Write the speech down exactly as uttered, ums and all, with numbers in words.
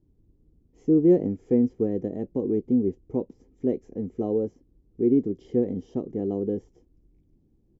Sylvia and friends were at the airport waiting with props, flags and flowers, ready to cheer and shout their loudest.